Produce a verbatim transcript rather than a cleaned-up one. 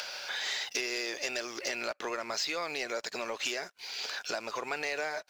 Eh, en, el, en la programación y en la tecnología, la mejor manera